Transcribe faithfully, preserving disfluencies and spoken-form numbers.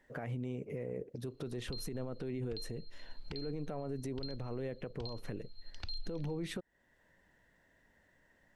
কাহিনী যুক্ত যেসব সিনেমা তৈরি হয়েছে এগুলো কিন্তু আমাদের জীবনে ভালোই একটা প্রভাব ফেলে। তো ভবিষ্যৎ